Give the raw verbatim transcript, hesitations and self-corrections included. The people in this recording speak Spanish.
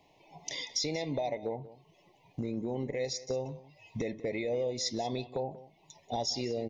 Sin embargo, ningún resto del período islámico ha sido